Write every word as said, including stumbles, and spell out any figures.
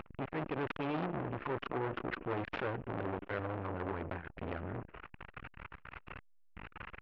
You think of the scene when the first words which Blaise said when they were ferrying on their way back together.